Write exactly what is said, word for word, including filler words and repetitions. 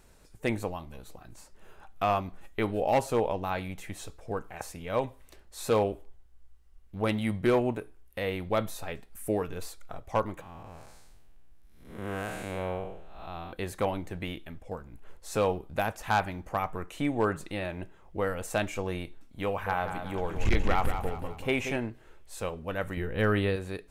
things along those lines. Um, it will also allow you to support S E O. So when you build a website for this apartment uh, is going to be important. So that's having proper keywords in where essentially you'll have your geographical location. So whatever your area is,